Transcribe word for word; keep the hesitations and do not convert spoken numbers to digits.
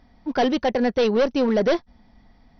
கல்வி கட்டணத்தை உயர்த்தியுள்ளது.